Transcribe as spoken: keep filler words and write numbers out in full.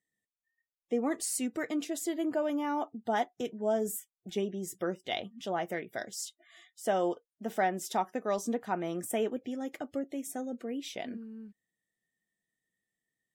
They weren't super interested in going out, but it was J B's birthday, July thirty-first. So the friends talk the girls into coming, say it would be like a birthday celebration. Mm.